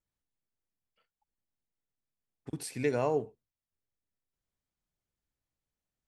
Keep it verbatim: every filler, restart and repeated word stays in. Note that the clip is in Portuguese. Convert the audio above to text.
Putz, que legal.